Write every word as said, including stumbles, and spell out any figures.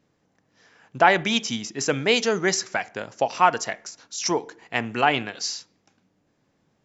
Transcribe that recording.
Diabetes is a major risk factor for heart attacks, stroke and blindness.